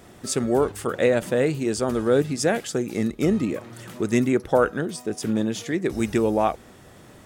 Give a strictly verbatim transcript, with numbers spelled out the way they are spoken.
Some work for A F A. He is on the road. He's actually in India with India Partners. That's a ministry that we do a lot.